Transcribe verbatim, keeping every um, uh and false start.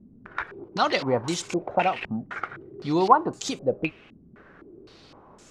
Now that we have these two cut out, you will want to keep the pic.